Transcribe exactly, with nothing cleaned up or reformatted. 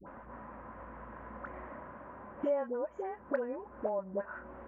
Феодосия, Крым, отдых.